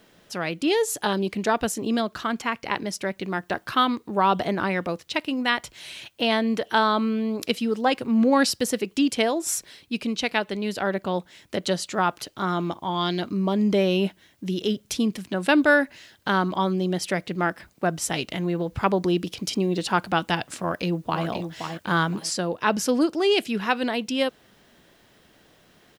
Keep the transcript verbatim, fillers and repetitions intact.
Our ideas. Um, you can drop us an email, contact at misdirected mark dot com. Rob and I are both checking that. And um, if you would like more specific details, you can check out the news article that just dropped um, on Monday, the eighteenth of November, um, on the Misdirected Mark website. And we will probably be continuing to talk about that for a while. For a while. Um, so absolutely, if you have an idea,